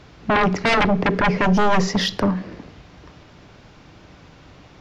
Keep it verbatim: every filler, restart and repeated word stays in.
Молитвенник, ты приходи, если что.